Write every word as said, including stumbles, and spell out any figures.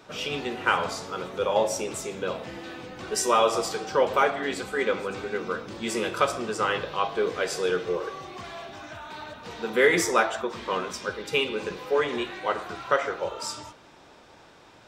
machined in-house on a Vidal C N C mill. This allows us to control five degrees of freedom when maneuvering, using a custom-designed opto-isolator board. The various electrical components are contained within four unique waterproof pressure holes.